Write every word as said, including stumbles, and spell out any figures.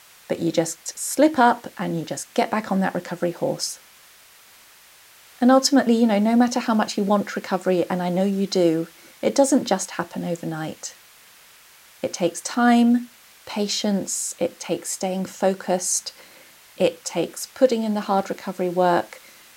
but you just slip up and you just get back on that recovery horse. And ultimately, you know, no matter how much you want recovery, and I know you do, it doesn't just happen overnight. It takes time, patience, it takes staying focused, it takes putting in the hard recovery work,